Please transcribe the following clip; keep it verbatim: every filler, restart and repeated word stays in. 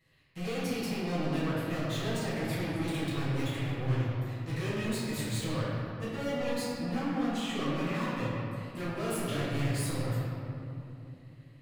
The A T T mobile network failed just after three Eastern time yesterday morning. The good news is restored. The bad news, no one's sure what happened. There was a gigantic solar